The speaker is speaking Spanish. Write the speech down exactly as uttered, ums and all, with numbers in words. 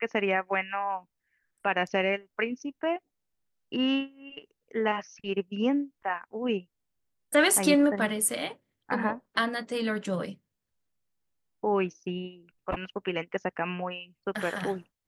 que sería bueno para ser el príncipe. Y la sirvienta, uy, ¿Sabes ahí quién me está. parece? Ajá, Como Anna Taylor-Joy. uy, sí, con unos pupilentes acá muy súper, Ajá. uy.